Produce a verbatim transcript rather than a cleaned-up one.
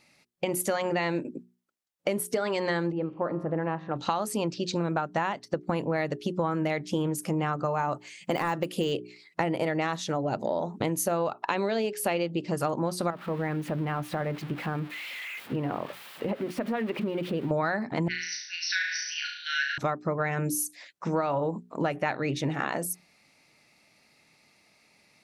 instilling them, instilling in them the importance of international policy and teaching them about that to the point where the people on their teams can now go out and advocate at an international level. And so I'm really excited because most of our programs have now started to become, you know, have started to communicate more, and we start to see a lot of our programs grow like that region has.